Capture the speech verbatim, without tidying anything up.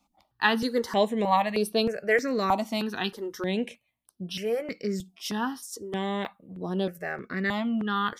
As you can tell from a lot of these things, there's a lot of things I can drink. Gin is just not one of them, and I'm not